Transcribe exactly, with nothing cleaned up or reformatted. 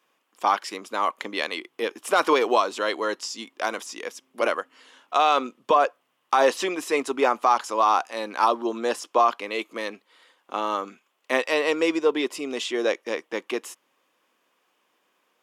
Fox games now can be any. It's not the way it was, right? Where it's N F C, whatever. Um, but I assume the Saints will be on Fox a lot, and I will miss Buck and Aikman. Um, and, and, and maybe there'll be a team this year that, that, that gets